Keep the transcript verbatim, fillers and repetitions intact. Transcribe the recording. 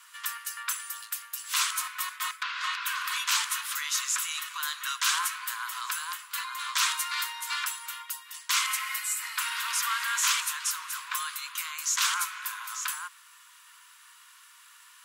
Sing until the money can't stop now. Stop.